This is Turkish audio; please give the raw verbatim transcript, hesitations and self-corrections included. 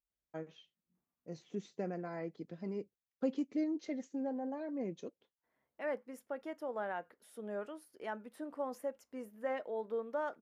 Eee, süslemeler gibi, hani, paketlerin içerisinde neler mevcut? Evet, biz paket olarak sunuyoruz. Yani, bütün konsept bizde olduğunda